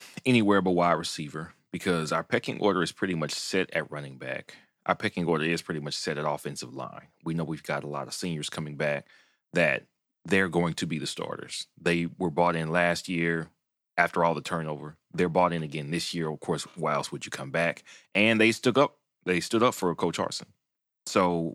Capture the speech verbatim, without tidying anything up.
anywhere but wide receiver because our pecking order is pretty much set at running back. Our pecking order is pretty much set at offensive line. We know we've got a lot of seniors coming back that they're going to be the starters. They were bought in last year after all the turnover. They're bought in again this year. Of course, why else would you come back? And they stood up. They stood up for Coach Harsin. So